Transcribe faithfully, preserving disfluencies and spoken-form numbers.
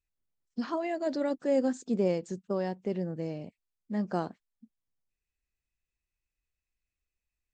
母親がドラクエが好きでずっとやってるので、なんか、